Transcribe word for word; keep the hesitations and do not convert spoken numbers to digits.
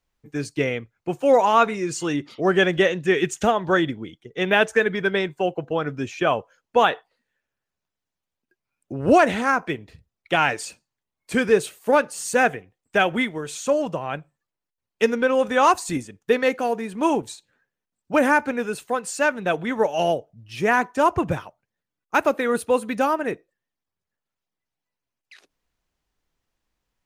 this game before obviously we're going to get into it's Tom Brady week, and that's going to be the main focal point of this show. But what happened, guys, to this front seven that we were sold on in the middle of the offseason? They make all these moves. What happened to this front seven that we were all jacked up about? I thought they were supposed to be dominant.